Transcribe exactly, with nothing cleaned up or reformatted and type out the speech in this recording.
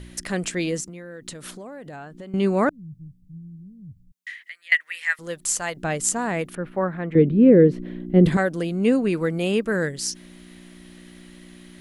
This country is nearer to Florida than New Orleans. And yet we have lived side by side for four hundred years and hardly knew we were neighbors.